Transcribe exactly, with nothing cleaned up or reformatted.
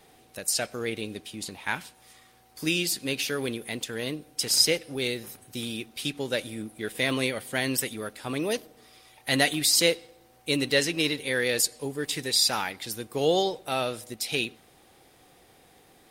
that's separating the pews in half. Please make sure when you enter in to sit with the people that you, your family or friends that you are coming with, and that you sit in the designated areas over to the side, because the goal of the tape